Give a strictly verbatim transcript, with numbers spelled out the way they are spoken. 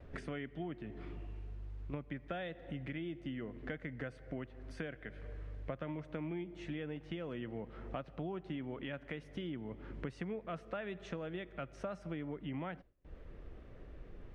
к своей плоти, но питает и греет ее, как и Господь церковь, потому что мы члены тела Его, от плоти Его и от костей Его. Посему оставит человек отца своего и мать,